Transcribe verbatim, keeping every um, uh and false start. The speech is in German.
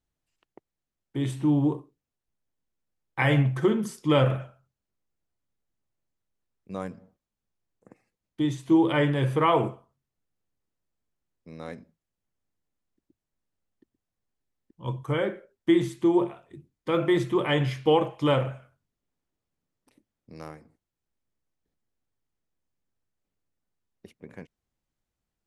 Bist du ein Künstler? Nein, Bist du eine Frau? nein, Okay. Bist du, dann bist du ein Sportler. nein. Ich bin kein